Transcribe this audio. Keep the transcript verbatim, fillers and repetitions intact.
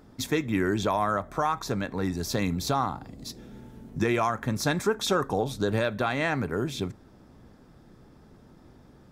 These figures are approximately the same size. They are concentric circles that have diameters of